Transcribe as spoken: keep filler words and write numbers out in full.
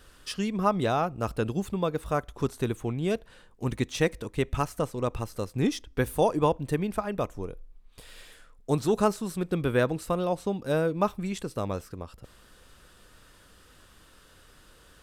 geschrieben haben, ja, nach der Rufnummer gefragt, kurz telefoniert und gecheckt, okay, passt das oder passt das nicht, bevor überhaupt ein Termin vereinbart wurde. Und so kannst du es mit einem Bewerbungsfunnel auch so äh, machen, wie ich das damals gemacht habe.